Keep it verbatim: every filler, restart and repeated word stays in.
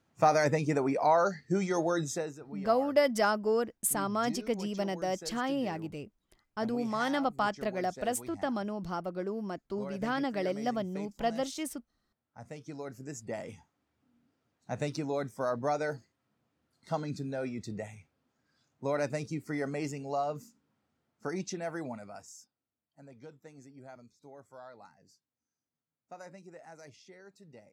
Father, I thank you that we are who your word says that we are. Gowda Jaquar ಸಾಮಾಜಿಕ ಜೀವನದ ಛಾಯೆಯಾಗಿದೆ. ಅದು ಮಾನವ ಪಾತ್ರಗಳ ಪ್ರಸ್ತುತ ಮನೋಭಾವಗಳು ಮತ್ತು ವಿಧಾನಗಳೆಲ್ಲವನ್ನೂ ಪ್ರದರ್ಶಿಸುತ್ತದೆ. I thank you, Lord, for this day. I thank you, Lord, for our brother coming to know you today. Lord, I thank you for your amazing love for each and every one of us and the good things that you have in store for our lives. Father, I thank you that as I share today,